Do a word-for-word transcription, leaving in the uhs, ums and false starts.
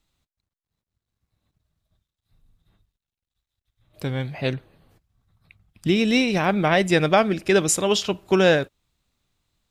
تمام، حلو. ليه ليه يا عم؟ عادي، انا بعمل كده، بس انا بشرب كولا.